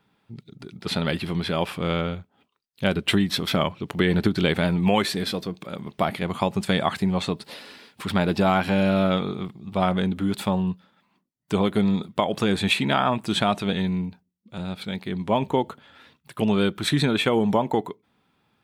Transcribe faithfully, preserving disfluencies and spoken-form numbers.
dat zijn een beetje van mezelf... Uh, ja, de treats of zo. Dat probeer je naartoe te leven. En het mooiste is dat we een paar keer hebben gehad. In twintig achttien was dat volgens mij dat jaar... Uh, waar we in de buurt van... Toen had ik een paar optredens in China aan. Toen zaten we in, uh, denk ik in Bangkok. Toen konden we precies in de show in Bangkok...